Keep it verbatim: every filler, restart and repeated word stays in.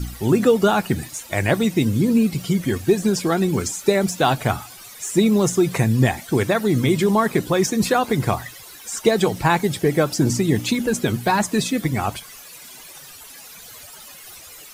legal documents, and everything you need to keep your business running with Stamps dot com. Seamlessly connect with every major marketplace and shopping cart. Schedule package pickups and see your cheapest and fastest shipping options.